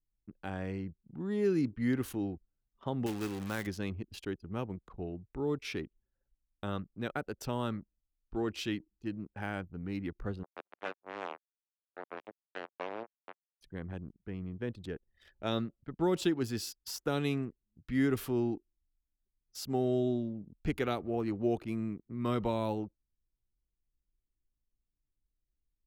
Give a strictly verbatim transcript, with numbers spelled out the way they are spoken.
a really beautiful, humble little magazine hit the streets of Melbourne called Broadsheet. Um, now, at the time, Broadsheet didn't have the media presence. Instagram hadn't been invented yet. Um, but Broadsheet was this stunning, beautiful, small, pick it up while you're walking, mobile